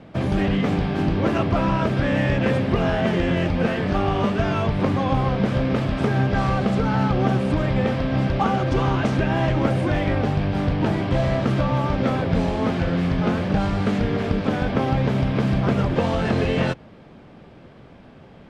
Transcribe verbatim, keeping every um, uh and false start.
When the band finished playing, they called out for more. Sinatra was swinging, all Josh they were singing. We danced on the corner and danced through the night, and the ball in the end.